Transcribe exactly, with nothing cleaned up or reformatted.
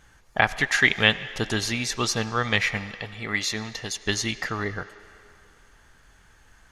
After treatment, the disease was in remission and he resumed his busy career.